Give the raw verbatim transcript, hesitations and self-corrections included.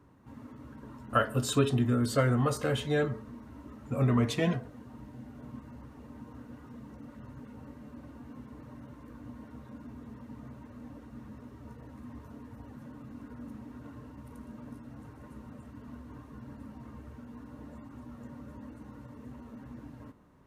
All right, let's switch and do the other side of the mustache again. Under my chin.